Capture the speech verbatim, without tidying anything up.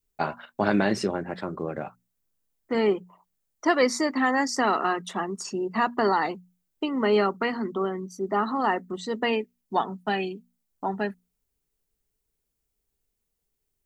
啊，我还蛮喜欢他唱歌的。对，特别是他那首呃《传奇》，他本来并没有被很多人知道，后来不是被王菲王菲